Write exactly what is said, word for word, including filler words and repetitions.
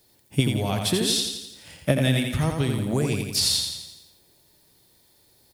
He watches, and then he probably waits